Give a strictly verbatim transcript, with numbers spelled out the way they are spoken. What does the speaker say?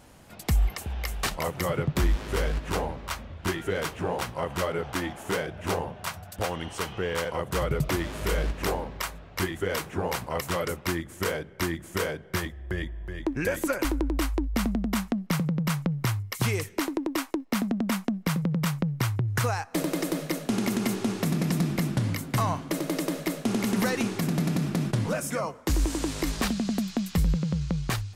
I've got a big fat drum, big fat drum. I've got a big fat drum, pounding so bad. I've got a big fat drum, big fat drum. I've got a big fat, big fat, big, big, big. Listen. Yeah. Clap. Uh. You ready? Let's go.